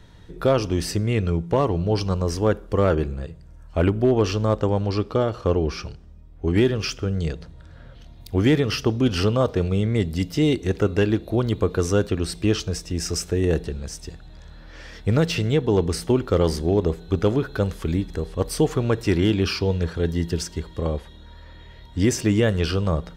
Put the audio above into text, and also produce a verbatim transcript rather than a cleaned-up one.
Каждую семейную пару можно назвать правильной, а любого женатого мужика хорошим. Уверен, что нет. Уверен, что быть женатым и иметь детей – это далеко не показатель успешности и состоятельности. Иначе не было бы столько разводов, бытовых конфликтов, отцов и матерей, лишенных родительских прав. Если я не женат,